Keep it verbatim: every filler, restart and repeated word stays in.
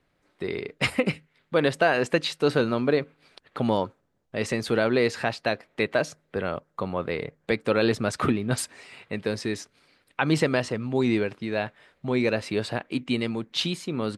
Este, bueno, está, está chistoso el nombre, como eh, censurable es hashtag tetas, pero como de pectorales masculinos. Entonces, a mí se me hace muy divertida, muy graciosa y tiene muchísimos